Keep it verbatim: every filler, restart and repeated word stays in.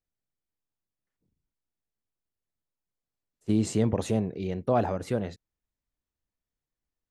Sí, cien por ciento, y en todas las versiones.